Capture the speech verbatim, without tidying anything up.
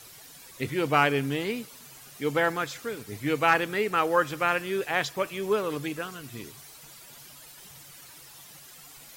If you abide in me, you'll bear much fruit. If you abide in me, my words abide in you. Ask what you will, it'll be done unto you.